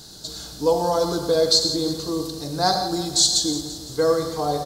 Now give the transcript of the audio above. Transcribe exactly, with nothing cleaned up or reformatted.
Lower eyelid bags to be improved, and that leads to very high